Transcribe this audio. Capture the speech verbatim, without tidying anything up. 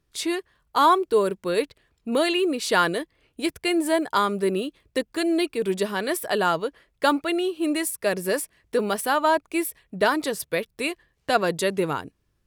چھِ عام طور پٲٹھۍ مٲلی نِشانہٕ یِتھ کٔنۍ زَن آمدنی تہٕ کٕننٕکۍ رجحانَس علاوٕ کمپنی ہنٛدِس قرضس تہٕ مساوات کِس ڈانٛچس پٮ۪ٹھ تہِ توجہ دِوان۔